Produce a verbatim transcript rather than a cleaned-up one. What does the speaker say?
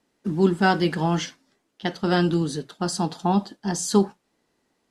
Boulevard des Granges, quatre-vingt-douze, trois cent trente à Sceaux